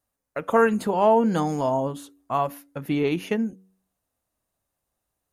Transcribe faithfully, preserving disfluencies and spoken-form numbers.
According to all known laws of aviation,